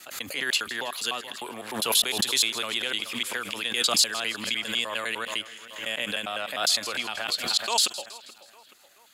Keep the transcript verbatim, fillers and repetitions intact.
inferior to your so basically, you know, you got to be fair to get us there, maybe even already, and then uh, since what you have to also.